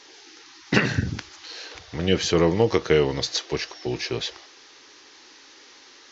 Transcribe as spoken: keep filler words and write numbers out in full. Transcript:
Мне все равно, какая у нас цепочка получилась.